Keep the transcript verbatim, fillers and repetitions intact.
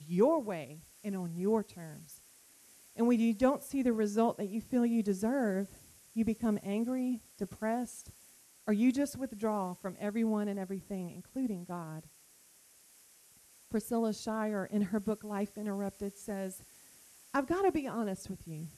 your way and on your terms. And when you don't see the result that you feel you deserve, you become angry, depressed, or you just withdraw from everyone and everything, including God. Priscilla Shirer, in her book Life Interrupted, says, I've got to be honest with you.